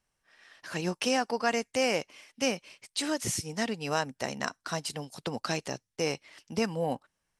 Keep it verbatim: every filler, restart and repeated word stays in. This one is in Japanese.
だから余計憧れて、で、スチュワーデスになるには、みたいな感じのことも書いてあって、でも、